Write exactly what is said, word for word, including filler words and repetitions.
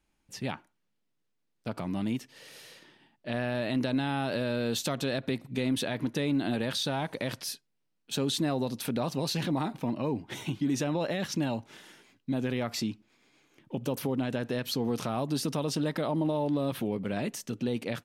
Ja, dat kan dan niet. Uh, en daarna uh, startte Epic Games eigenlijk meteen een rechtszaak. Echt zo snel dat het verdacht was, zeg maar. Van, oh, jullie zijn wel erg snel met de reactie op dat Fortnite uit de App Store wordt gehaald. Dus dat hadden ze lekker allemaal al uh, voorbereid. Dat leek echt